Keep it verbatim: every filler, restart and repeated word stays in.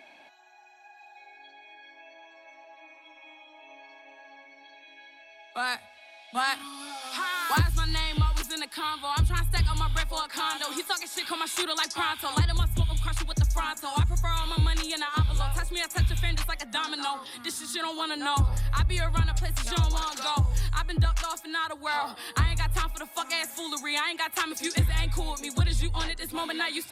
What? What? Why is my name always in the convo? I'm trying to stack up my bread for a condo. He talking shit, call my shooter like pronto. Light him up, smoke him, crush it with the fronto. I prefer all my money in the envelope. Touch me, I touch your fan just like a domino. This shit you don't wanna know. I be around the places you don't wanna go. I've been ducked off and out of world. I ain't got time for the fuck ass foolery. I ain't got time if you isn't ain't cool with me. What is you on at this moment? Not used to